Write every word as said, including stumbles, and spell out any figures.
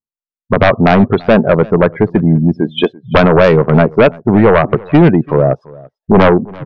about nine percent of its electricity uses just went away overnight. So that's the real opportunity for us. You know,